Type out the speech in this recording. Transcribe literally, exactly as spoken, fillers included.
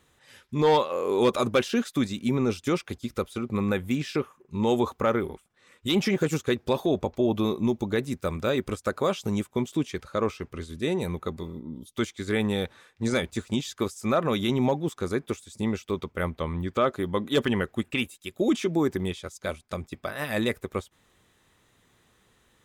Но вот от больших студий именно ждешь каких-то абсолютно новейших новых прорывов. Я ничего не хочу сказать плохого по поводу «Ну, погоди» там, да, и «Простоквашино» ни в коем случае. Это хорошее произведение, ну, как бы с точки зрения, не знаю, технического, сценарного, я не могу сказать то, что с ними что-то прям там не так. И я понимаю, какой критики куча будет, и мне сейчас скажут там, типа, а, Олег, ты просто...